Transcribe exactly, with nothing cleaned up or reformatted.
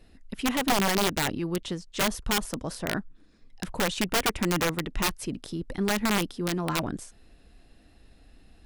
If you have any money about you, which is just possible, sir, of course you'd better turn it over to Patsy to keep and let her make you an allowance."